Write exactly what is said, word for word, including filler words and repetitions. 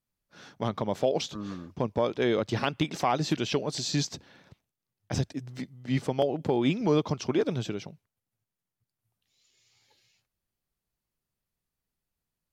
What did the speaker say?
hvor han kommer forrest mm. på en bold, øh, og de har en del farlige situationer til sidst. Altså, vi, vi formår på ingen måde at kontrollere den her situation.